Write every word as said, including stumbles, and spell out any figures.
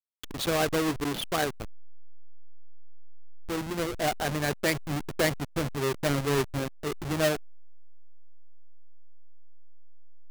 And so I've always been inspired by them. So, you know, uh, I mean, I thank you, thank you, Tim, for the kind of words. You know,